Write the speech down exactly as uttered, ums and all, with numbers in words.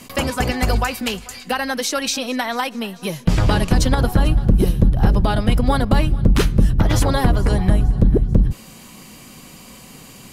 Fingers like a nigga wife me. Got another shorty, she ain't nothing like me. Yeah, about to catch another fight. Yeah, the apple bottom make him wanna bite. I just wanna have a good night.